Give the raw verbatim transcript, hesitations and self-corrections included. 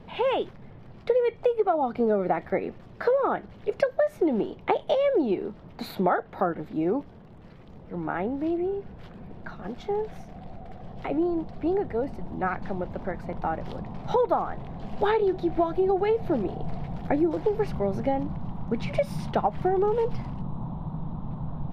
Hey, don't even think about walking over that grave. Come on, you have to listen to me. I am you, the smart part of you. Your mind, maybe? Conscious? I mean, being a ghost did not come with the perks I thought it would. Hold on! Why do you keep walking away from me? Are you looking for squirrels again? Would you just stop for a moment?